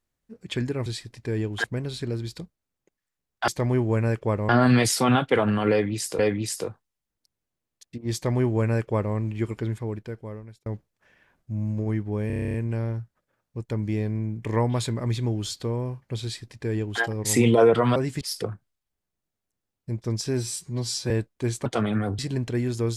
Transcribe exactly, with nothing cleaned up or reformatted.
Childer, no sé si a ti te haya gustado. No sé si la has visto. Está muy buena de Cuarón. Ah, me suena, pero no la he visto, la he visto. Sí, está muy buena de Cuarón. Yo creo que es mi favorita de Cuarón. Está muy buena. O también Roma, se me- a mí sí me gustó. No sé si a ti te haya gustado Sí, Roma. la de Roma Está he difícil. visto. Entonces, no sé, te está También me gusta. difícil entre ellos dos.